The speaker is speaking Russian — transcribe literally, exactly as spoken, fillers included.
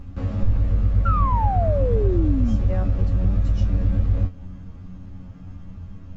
Сериал «Пять минут тишины».